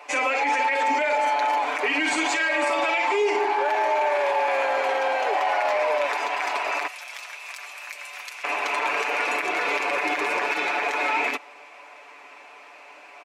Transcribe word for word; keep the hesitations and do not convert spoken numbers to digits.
C'est vrai que cette lettre ouverte, ils nous soutiennent, ils sont avec nous.